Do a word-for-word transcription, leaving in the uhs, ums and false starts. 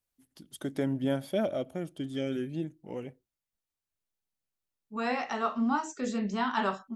Ce que tu aimes bien faire, après, je te dirai les villes. Bon, allez. Ouais, alors moi, ce que j'aime bien, alors